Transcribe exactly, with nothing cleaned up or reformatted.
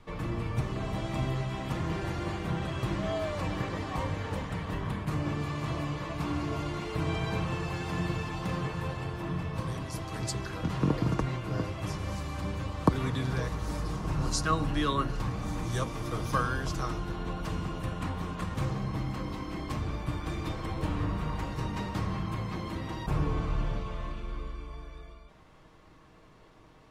What did we do today? Went snowmobiling. Yep, for the first time.